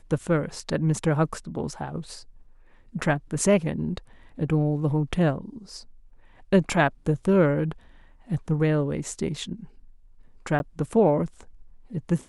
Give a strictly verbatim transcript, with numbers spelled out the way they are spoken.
the first at Mister Huxtable's house, trapped the second at all the hotels, trapped the third at the railway station, trapped the fourth at the